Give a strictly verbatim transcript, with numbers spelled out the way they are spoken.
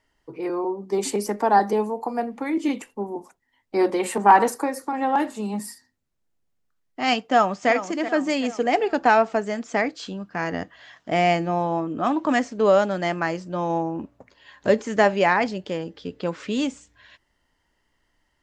Eu deixei separado e eu vou comendo por dia. Tipo, eu deixo várias coisas congeladinhas. É, então, o certo seria fazer isso. Lembra que eu tava fazendo certinho, cara? É, no, não no começo do ano, né? Mas no antes da viagem que, que, que eu fiz.